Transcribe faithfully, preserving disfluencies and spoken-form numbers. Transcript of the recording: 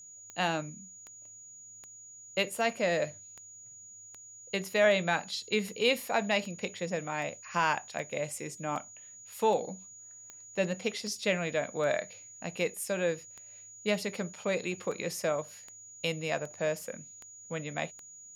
um, it's like a, it's very much, if, if I'm making pictures and my heart, I guess, is not full, then the pictures generally don't work. Like it's sort of, you have to completely put yourself in the other person when you make.